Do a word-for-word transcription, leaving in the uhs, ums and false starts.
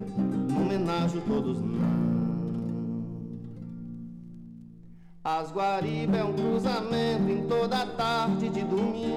no homenagem todos não. As Guaribas é um cruzamento em toda tarde de domingo.